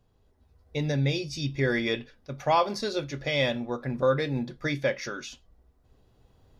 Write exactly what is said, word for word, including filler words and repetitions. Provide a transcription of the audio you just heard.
In the Meiji period, the provinces of Japan were converted into prefectures.